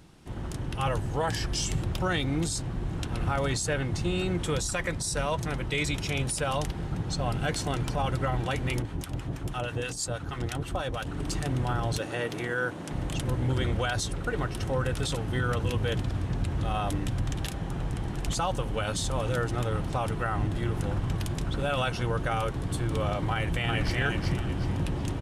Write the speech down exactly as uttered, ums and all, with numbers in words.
out of Rush Springs on Highway seventeen to a second cell, kind of a daisy chain cell. Saw an excellent cloud to ground lightning out of this uh, coming. I'm probably about ten miles ahead here. So we're moving west, pretty much toward it. This will veer a little bit um, south of west. Oh, there's another cloud to ground, beautiful. So that'll actually work out to uh, my advantage here.